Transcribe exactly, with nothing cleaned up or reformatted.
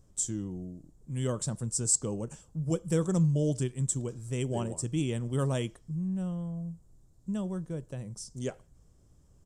to New York, San Francisco, what what they're going to mold it into what they want they it want. to be. And we're like, no, no, we're good. Thanks. Yeah.